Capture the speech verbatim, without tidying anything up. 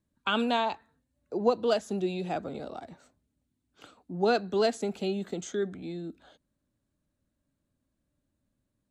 I'm not, what blessing do you have in your life? What blessing can you contribute